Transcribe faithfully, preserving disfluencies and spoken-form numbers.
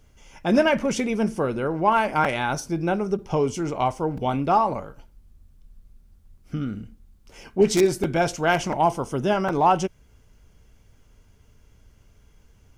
And then I push it even further. Why, I ask, did none of the posers offer one dollar? Hmm. Which is the best rational offer for them and logic?